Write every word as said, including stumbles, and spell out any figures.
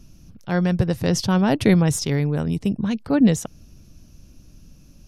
I remember the first time I drew my steering wheel and you think, my goodness,